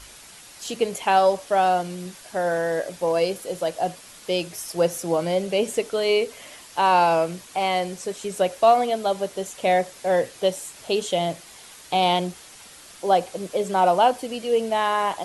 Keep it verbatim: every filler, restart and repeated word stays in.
she can tell from her voice is like a big Swiss woman, basically. Um, and so she's like falling in love with this character, or this patient, and like is not allowed to be doing that.